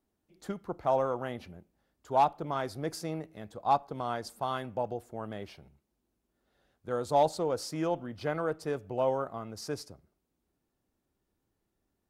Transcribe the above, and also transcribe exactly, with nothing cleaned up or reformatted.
two-propeller arrangement to optimize mixing and to optimize fine bubble formation. There is also a sealed regenerative blower on the system.